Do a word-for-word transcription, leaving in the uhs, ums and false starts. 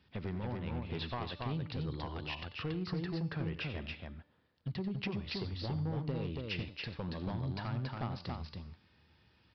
Every morning his father came to the lodge to praise and to encourage him, and to rejoice in one more day checked from the long time of fasting.